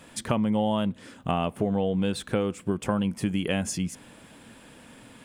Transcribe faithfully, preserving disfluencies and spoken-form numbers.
coming on, uh, former Ole Miss coach returning to the S E C.